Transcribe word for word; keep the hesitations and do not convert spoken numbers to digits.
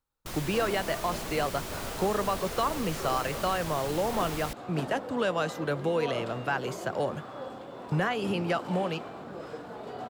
Kun biojäte astialta, korvaako Tammisaari Thaimaan loman ja mitä tulevaisuuden voileivän välissä on? Näihin ja moni